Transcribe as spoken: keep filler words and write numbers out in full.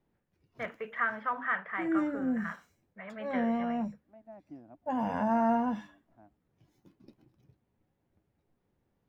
Netflix ทางช่องผ่านไทยก็คือค่ะไม่ไม่เจอใช่ไหมไม่น่าเจอครับ